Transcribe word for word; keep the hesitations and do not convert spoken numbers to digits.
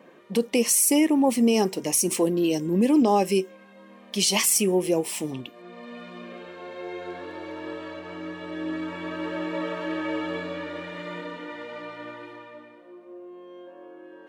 do terceiro movimento da Sinfonia número nove, que já se ouve ao fundo.